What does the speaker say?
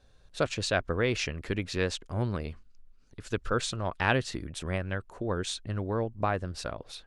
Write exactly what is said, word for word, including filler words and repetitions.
Such a separation could exist only if the personal attitudes ran their course in a world by themselves.